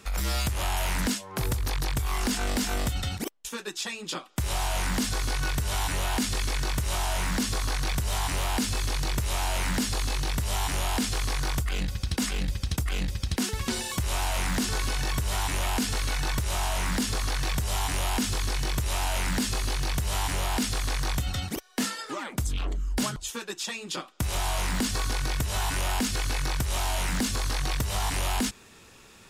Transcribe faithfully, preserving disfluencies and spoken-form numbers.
For the change up. For the change up.